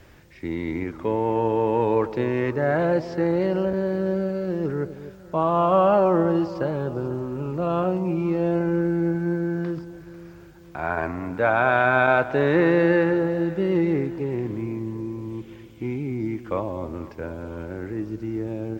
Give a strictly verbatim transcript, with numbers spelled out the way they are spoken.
She courted a sailor for seven long years, and at the beginning he called her his dear.